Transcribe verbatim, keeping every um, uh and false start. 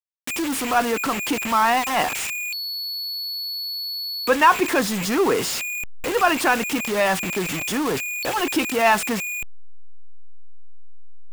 till somebody will come kick my ass. But not because you're Jewish. Anybody trying to kick your ass because you're Jewish, they want to kick your ass because